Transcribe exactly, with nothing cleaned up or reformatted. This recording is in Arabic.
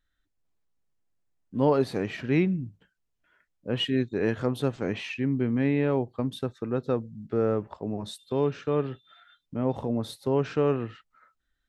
ناقص عشرين. عشرين إيه، خمسة في عشرين بمية، وخمسة في تلاتة ب- بخمستاشر. مية وخمستاشر.